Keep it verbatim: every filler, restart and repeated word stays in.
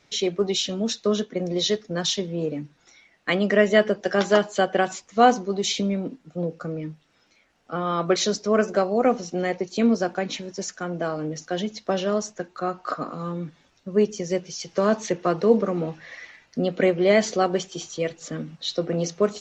и будущий муж тоже принадлежит к нашей вере. Они грозят отказаться от родства с будущими внуками. Большинство разговоров на эту тему заканчиваются скандалами. Скажите, пожалуйста, как выйти из этой ситуации по-доброму, не проявляя слабости сердца, чтобы не испортить